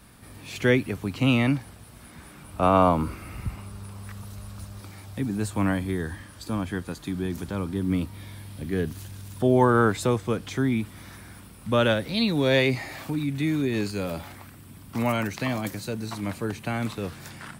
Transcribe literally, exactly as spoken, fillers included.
straight if we can. Um, maybe this one right here. Still not sure if that's too big, but that'll give me a good four or so foot tree. But uh, anyway, what you do is, uh, you want to understand, like I said, this is my first time, so